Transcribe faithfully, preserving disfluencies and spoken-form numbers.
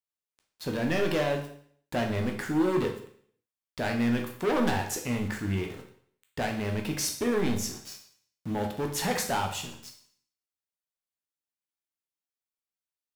So dynamic add, dynamic creative, dynamic formats and creative, dynamic experiences, multiple text options,